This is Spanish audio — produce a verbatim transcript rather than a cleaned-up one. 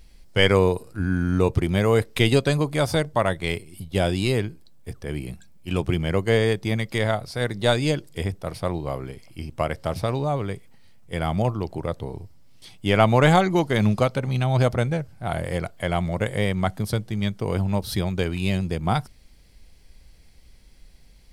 Pero lo primero es qué yo tengo que hacer para que Yadiel esté bien. Y lo primero que tiene que hacer Yadiel es estar saludable. Y para estar saludable, el amor lo cura todo. Y el amor es algo que nunca terminamos de aprender. El, el amor es más que un sentimiento, es una opción de bien, de más.